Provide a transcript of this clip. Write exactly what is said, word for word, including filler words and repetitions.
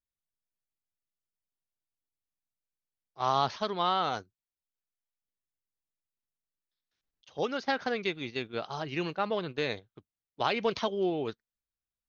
아, 사루만. 저는 생각하는 게 그 이제 그, 아, 이름을 까먹었는데, 그 와이번 타고